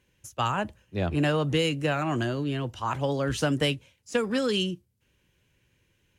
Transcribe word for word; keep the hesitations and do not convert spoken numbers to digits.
spot, yeah. you know, a big, I don't know, you know, pothole or something. So really,